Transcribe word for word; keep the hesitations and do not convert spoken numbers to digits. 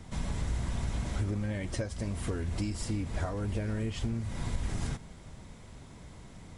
Preliminary testing for D C power generation.